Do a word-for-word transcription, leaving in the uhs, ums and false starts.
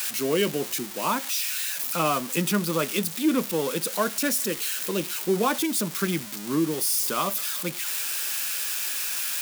enjoyable to watch. Um, in terms of, like, it's beautiful, it's artistic, but, like, we're watching some pretty brutal stuff. Like,